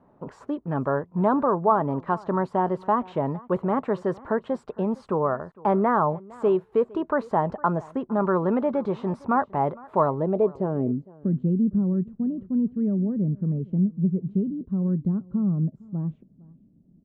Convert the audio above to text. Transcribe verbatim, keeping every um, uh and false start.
Sleep Number, number one in customer satisfaction with mattresses purchased in-store. And now, save fifty percent on the Sleep Number limited edition smart bed for a limited time. For J D Power twenty twenty-three award information, visit j d power dot com slash